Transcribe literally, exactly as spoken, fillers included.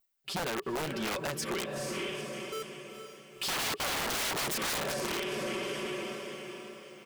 Killer Radio Express.